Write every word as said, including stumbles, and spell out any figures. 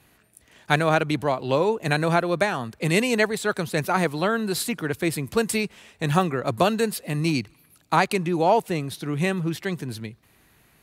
I know how to be brought low, and I know how to abound. In any and every circumstance, I have learned the secret of facing plenty and hunger, abundance and need. I can do all things through him who strengthens me.